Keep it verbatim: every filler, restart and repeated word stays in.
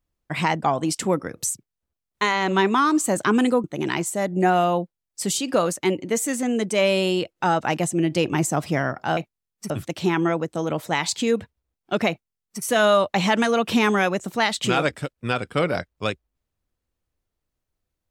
or had all these tour groups. And my mom says, I'm going to go. And I said, no. So she goes. And this is in the day of, I guess I'm going to date myself here, uh, of the camera with the little flash cube. Okay. So I had my little camera with the flash cube. Not a, not a Kodak. Like,